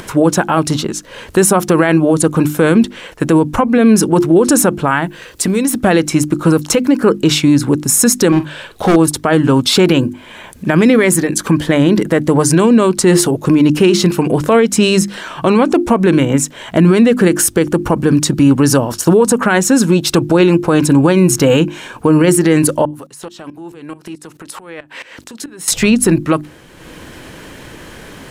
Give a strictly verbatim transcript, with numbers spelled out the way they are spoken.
water outages. This after Rand Water confirmed that there were problems with water supply to municipalities because of technical issues with the system caused by load shedding. Now, many residents complained that there was no notice or communication from authorities on what the problem is and when they could expect the problem to be resolved. The water crisis reached a boiling point on Wednesday when residents of Soshanguve, northeast of Pretoria, took to the streets and blocked